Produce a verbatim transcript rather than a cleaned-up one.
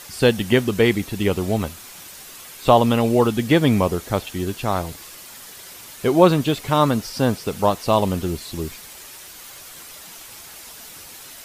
said to give the baby to the other woman. Solomon awarded the giving mother custody of the child. It wasn't just common sense that brought Solomon to this solution.